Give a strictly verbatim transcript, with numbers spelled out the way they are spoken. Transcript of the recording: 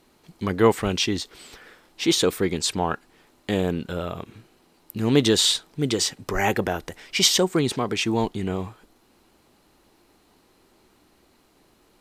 my girlfriend, she's she's so freaking smart. And um, you know, let me just let me just brag about that. She's so freaking smart, but she won't, you know.